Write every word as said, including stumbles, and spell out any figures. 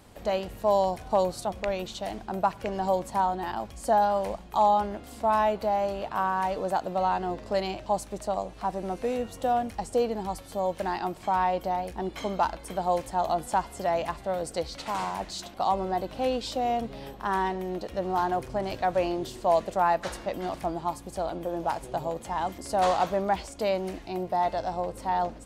Day four post-operation, I'm back in the hotel now. So on Friday I was at the Volano Clinic Hospital having my boobs done. I stayed in the hospital overnight on Friday and come back to the hotel on Saturday after I was discharged. Got all my medication and the Volano Clinic arranged for the driver to pick me up from the hospital and bring me back to the hotel. So I've been resting in bed at the hotel.